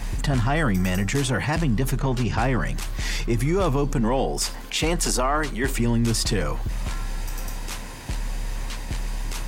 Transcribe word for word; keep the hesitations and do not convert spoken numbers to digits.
ten hiring managers are having difficulty hiring. If you have open roles, chances are you're feeling this too.